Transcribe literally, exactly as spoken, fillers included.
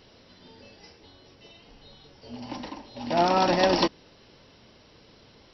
God have